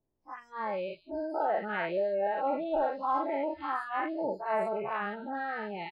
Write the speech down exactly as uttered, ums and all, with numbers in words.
ใช่เพิ่งเปิดใหม่เลยแล้วก็ที่โดยเฉพาะในลูกค้าที่หนูไปบริการมากเนี่ย